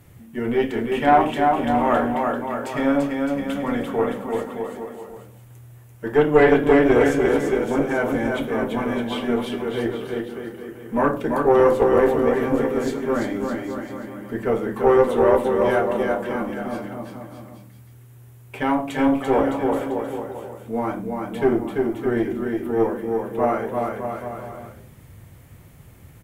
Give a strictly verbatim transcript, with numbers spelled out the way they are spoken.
You'll need to count, count, mark, ten, twenty, twenty. A good way to do this is one half inch by one inch strips of paper. Mark the coils away from the ends of the springs, because the coils are often gapped in. Count ten coils. One, two, two, three, four, five, five.